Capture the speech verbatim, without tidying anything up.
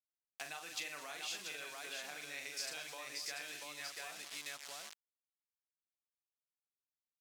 Another generation, Another generation that, are, that are having their heads turned by this game that you now play?